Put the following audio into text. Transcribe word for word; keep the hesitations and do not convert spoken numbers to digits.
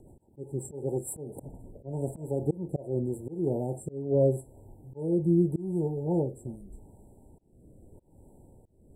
making sure that it's safe. One of the things I didn't cover in this video actually was, where do you do your oil change?